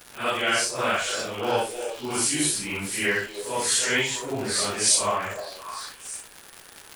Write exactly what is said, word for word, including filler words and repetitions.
Now the eyes flashed, and the wolf, who was used to being feared, felt a strange coolness on his spine.